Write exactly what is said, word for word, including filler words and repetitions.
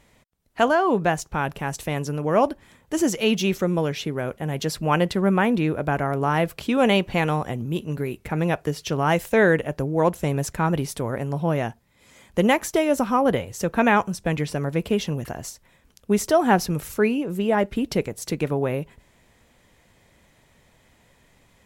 Hello, best podcast fans in the world. This is A G from Mueller, She Wrote, and I just wanted to remind you about our live Q and A panel and meet and greet coming up this July third at the world-famous Comedy Store in La Jolla. The next day is a holiday, so come out and spend your summer vacation with us. We still have some free V I P tickets to give away.